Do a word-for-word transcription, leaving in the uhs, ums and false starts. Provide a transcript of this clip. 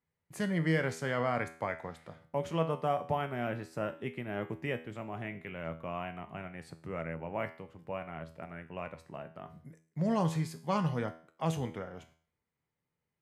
Zenin vieressä ja vääristä paikoista. Onko sulla tota painajaisissa ikinä joku tietty sama henkilö, joka aina, aina niissä pyörii, vai vaihtuuko sun painajaiset aina niin kuin laidasta laitaan? Mulla on siis vanhoja asuntoja, jos